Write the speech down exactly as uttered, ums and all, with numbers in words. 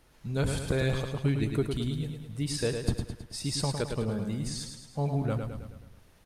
neuf TER rue des Coquilles, dix-sept, six cent quatre-vingt-dix, Angoulins